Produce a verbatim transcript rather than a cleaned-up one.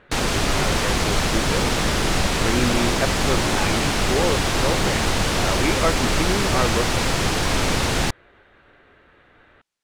Bringing you episode ninety-four of the program. Uh, we are continuing our look